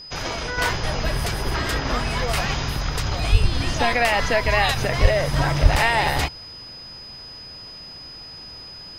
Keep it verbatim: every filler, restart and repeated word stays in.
Check it out, check it out, check it out, check it out.